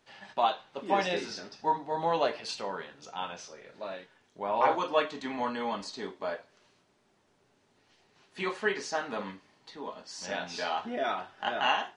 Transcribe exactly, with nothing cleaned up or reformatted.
But the point is, is we're we're more like historians, honestly. Like, well, I would like to do more new ones too, but feel free to send them to us. Yes. And, uh, yeah. yeah.